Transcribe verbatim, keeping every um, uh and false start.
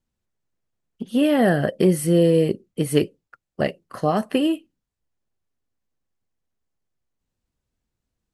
Yeah, is it is it like clothy?